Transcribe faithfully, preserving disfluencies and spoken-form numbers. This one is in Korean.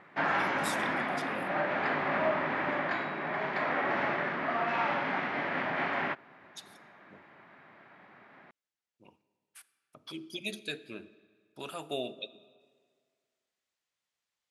불 불 할 때 불 불하고